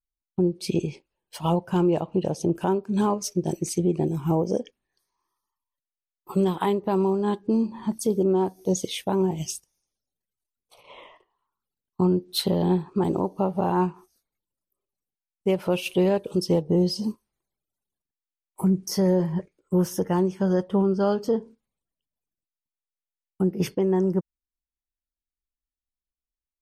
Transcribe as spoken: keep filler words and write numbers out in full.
Und die Frau kam ja auch wieder aus dem Krankenhaus und dann ist sie wieder nach Hause. Und nach ein paar Monaten hat sie gemerkt, dass sie schwanger ist. Und äh, mein Opa war sehr verstört und sehr böse und äh, wusste gar nicht, was er tun sollte. Und ich bin dann